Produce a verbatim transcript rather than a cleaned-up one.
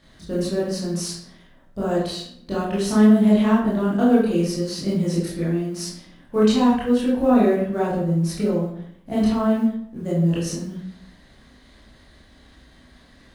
Spence reticence, but Doctor Simon had happened on other cases in his experience, where tact was required rather than skill, and time than medicine.